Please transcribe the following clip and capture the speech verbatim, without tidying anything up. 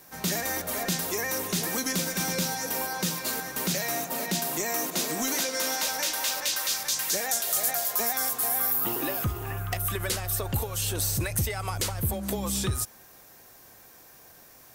Living life so cautious. Next year I might buy four Porsches.